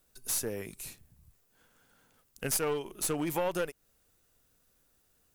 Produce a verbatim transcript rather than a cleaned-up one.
sake. And so, so we've all done